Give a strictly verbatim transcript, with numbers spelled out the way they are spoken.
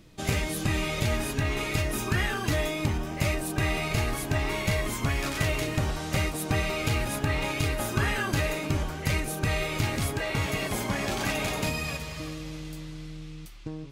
It's me, it's me, it's real me. It's me, it's me, it's real me. It's me, it's me, it's real me. It's me, it's me, it's real me.